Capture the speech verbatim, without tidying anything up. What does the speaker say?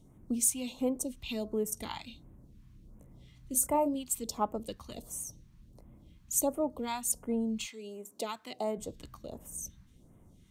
we see a hint of pale blue sky. The sky meets the top of the cliffs. Several grass-green trees dot the edge of the cliffs.